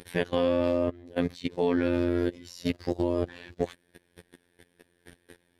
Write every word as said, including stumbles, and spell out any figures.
faire euh, un petit haul euh, ici pour, euh, pour